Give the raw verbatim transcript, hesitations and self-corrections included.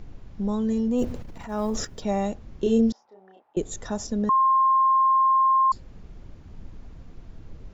Molnylcke Health Care aims to meet its customers'